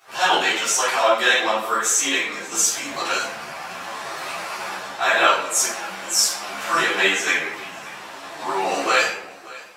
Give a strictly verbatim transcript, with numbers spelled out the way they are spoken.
penalty, just like how I'm getting one for exceeding the speed limit. I know, it's, it's a pretty amazing rule, but